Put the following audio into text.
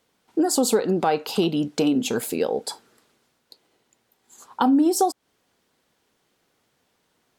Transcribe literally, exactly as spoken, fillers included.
And this was written by Katie Dangerfield. A measles